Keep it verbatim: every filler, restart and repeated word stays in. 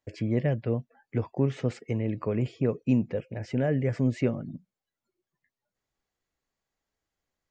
Bachillerato, los cursos en el Colegio Internacional de Asunción.